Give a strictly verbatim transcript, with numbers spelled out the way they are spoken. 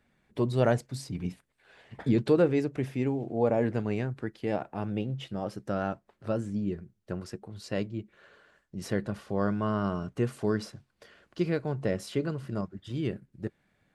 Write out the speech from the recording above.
Todos os horários possíveis. E eu toda vez eu prefiro o horário da manhã porque a, a mente nossa tá vazia. Então você consegue, de certa forma, ter força. O que que acontece? Chega no final do dia.